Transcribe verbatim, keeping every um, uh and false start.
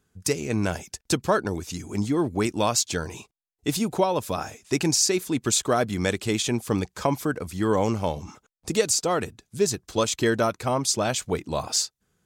day and night, to partner with you in your weight loss journey. If you qualify, they can safely prescribe you medication from the comfort of your own home. To get started, visit plushcare.com slash weight loss.